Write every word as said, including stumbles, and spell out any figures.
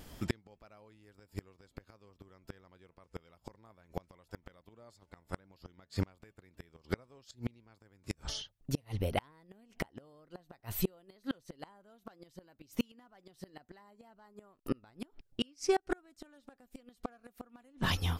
El tiempo para hoy es de cielos despejados durante la mayor parte de la jornada. En cuanto a las temperaturas, alcanzaremos hoy máximas de treinta y dos grados y mínimas de veintidós. Llega el verano, el calor, las vacaciones, los helados, baños en la piscina, baños en la playa, baño... ¿Baño? ¿Y si aprovecho las vacaciones para reformar el baño?